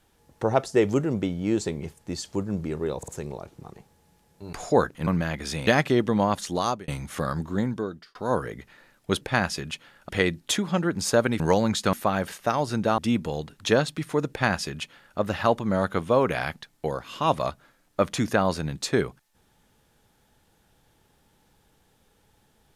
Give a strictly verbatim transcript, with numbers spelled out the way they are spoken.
perhaps they wouldn't be using if this wouldn't be a real thing like money. Report in one magazine, Jack Abramoff's lobbying firm, Greenberg Traurig, was passage, paid two hundred seventy Rolling Stone five thousand dollars Diebold just before the passage of the Help America Vote Act, or HAVA, of two thousand two.